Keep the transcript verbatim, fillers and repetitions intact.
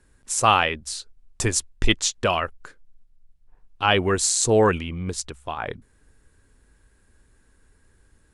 Sides, 'tis pitch dark. I were sorely mystified.